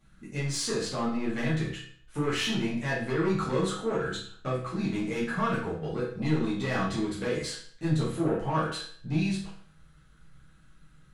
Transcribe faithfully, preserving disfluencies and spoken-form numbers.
Insist on the advantage for shooting at very close quarters of cleaving a conical bullet nearly down to its base into four parts. These